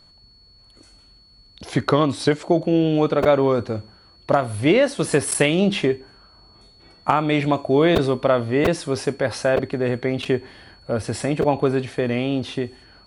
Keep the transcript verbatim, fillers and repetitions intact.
ficando, se você ficou com outra garota, pra ver se você sente a mesma coisa, ou pra ver se você percebe que de repente uh, você sente alguma coisa diferente,